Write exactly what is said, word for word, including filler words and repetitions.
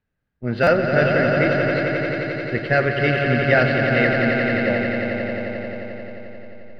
When xylem pressure increases, the cavitation gases may have been involved.